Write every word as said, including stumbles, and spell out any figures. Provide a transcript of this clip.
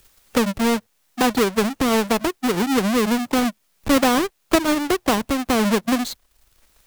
Cần Thơ, Bà Rịa Vũng Tàu và bắt giữ những người liên quan. Theo đó, công an bắt quả tang Tàu Nhật Minh